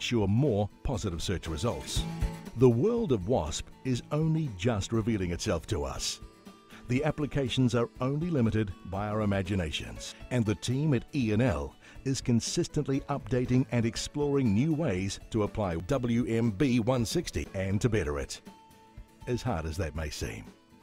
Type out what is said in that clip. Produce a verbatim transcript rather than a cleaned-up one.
show more positive search results. The world of WASP is only just revealing itself to us. The applications are only limited by our imaginations, and the team at E and L is consistently updating and exploring new ways to apply W M B one sixty and to better it, as hard as that may seem.